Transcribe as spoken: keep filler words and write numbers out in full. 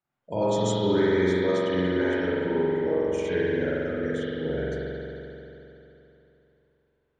Also scoring his first international goal for Australia against Kuwait.